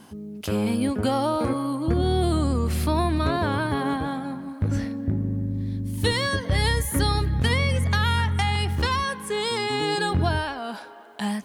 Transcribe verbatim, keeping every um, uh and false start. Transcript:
Can you go for miles? Feeling some things I ain't felt in a while. I